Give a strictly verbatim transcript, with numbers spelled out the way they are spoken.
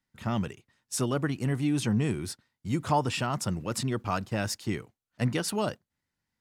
Comedy, celebrity interviews, or news, you call the shots on what's in your podcast queue. And guess what?